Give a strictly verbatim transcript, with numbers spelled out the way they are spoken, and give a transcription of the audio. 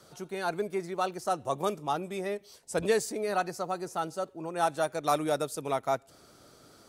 चुके हैं अरविंद केजरीवाल के साथ भगवंत मान भी हैं, संजय सिंह है राज्यसभा के सांसद, उन्होंने आज जाकर लालू यादव से मुलाकात की।